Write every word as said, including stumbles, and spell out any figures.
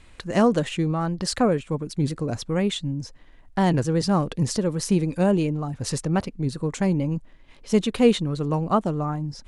The elder Schumann discouraged Robert's musical aspirations, and as a result, instead of receiving early in life a systematic musical training, his education was along other lines,